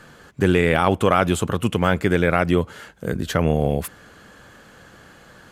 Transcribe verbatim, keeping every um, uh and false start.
delle autoradio soprattutto, ma anche delle radio eh, diciamo